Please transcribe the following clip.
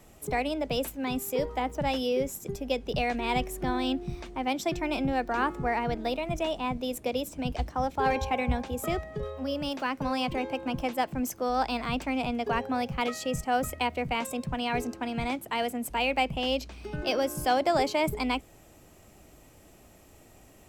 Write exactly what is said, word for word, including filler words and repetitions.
Starting the base of my soup, that's what I used to get the aromatics going. I eventually turned it into a broth where I would later in the day add these goodies to make a cauliflower cheddar gnocchi soup. We made guacamole after I picked my kids up from school, and I turned it into guacamole cottage cheese toast after fasting twenty hours and twenty minutes. I was inspired by Paige. It was so delicious, and next